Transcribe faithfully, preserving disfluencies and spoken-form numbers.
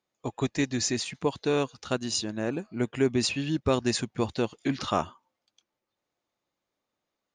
Aux côtés de ses supporters traditionnels, le club est suivi par des supporters ultras.